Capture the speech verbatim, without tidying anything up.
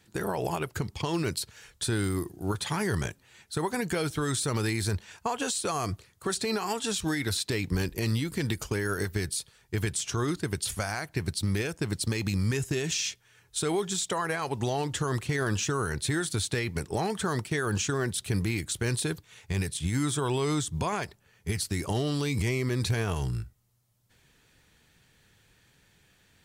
There are a lot of components to retirement. So we're going to go through some of these, and I'll just, um, Christina, I'll just read a statement, and you can declare if it's if it's truth, if it's fact, if it's myth, if it's maybe mythish. So we'll just start out with long-term care insurance. Here's the statement. Long-term care insurance can be expensive, and it's use or lose, but it's the only game in town.